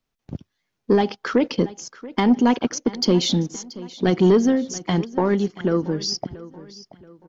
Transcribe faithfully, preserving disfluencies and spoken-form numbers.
Like crickets, ant-like expectations, like lizards and four-leaf clovers.